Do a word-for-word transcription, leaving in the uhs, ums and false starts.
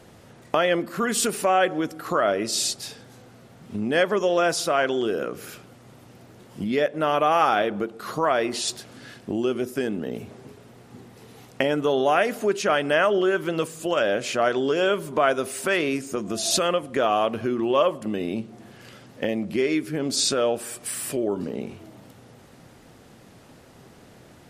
I am crucified with Christ, nevertheless I live. Yet not I, but Christ liveth in me. And the life which I now live in the flesh, I live by the faith of the Son of God, who loved me and gave himself for me.